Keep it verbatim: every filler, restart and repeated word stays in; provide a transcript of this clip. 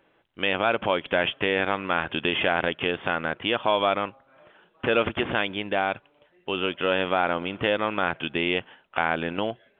محور پاکدشت تهران محدوده شهرک صنعتی خاوران. ترافیک سنگین در بزرگراه ورامین تهران محدوده قلعه نو.